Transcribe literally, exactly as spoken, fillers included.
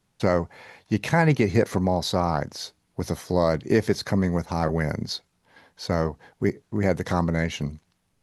So you kind of get hit from all sides with a flood if it's coming with high winds. So we we had the combination.